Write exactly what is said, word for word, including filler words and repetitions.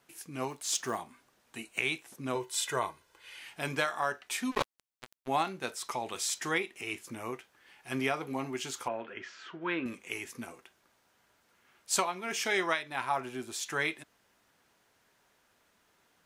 eighth note strum, the eighth note strum. And there are two of them. One that's called a straight eighth note, and the other one which is called a swing eighth note. So I'm going to show you right now how to do the straight.